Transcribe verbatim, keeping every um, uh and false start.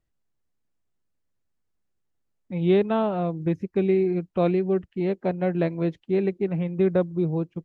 ये ना बेसिकली टॉलीवुड की है, कन्नड़ लैंग्वेज की है, लेकिन हिंदी डब भी हो चुकी